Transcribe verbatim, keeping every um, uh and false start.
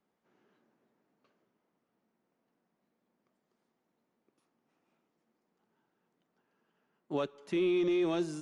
والتين والزيتون